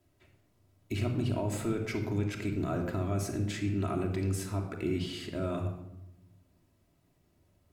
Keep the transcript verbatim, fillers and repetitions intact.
Ich habe mich auch für Djokovic gegen Alcaraz entschieden, allerdings habe ich äh,